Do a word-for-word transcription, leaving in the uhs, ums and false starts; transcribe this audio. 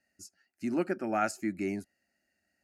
If you look at the last few games,